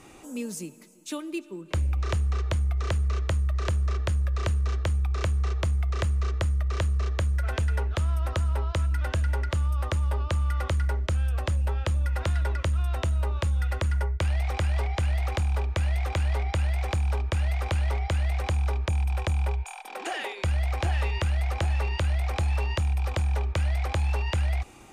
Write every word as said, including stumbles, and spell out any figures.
Music, Chondipur.